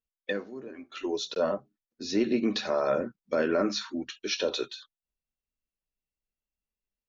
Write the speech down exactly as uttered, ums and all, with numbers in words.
Er wurde im Kloster Seligenthal bei Landshut bestattet.